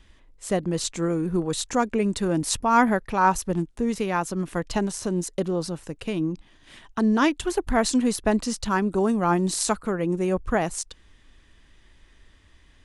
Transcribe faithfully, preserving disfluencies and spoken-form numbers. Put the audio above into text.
said Miss Drew, who was struggling to inspire her class with enthusiasm for Tennyson's Idylls of the King. "A knight was a person who spent his time going round succouring the oppressed."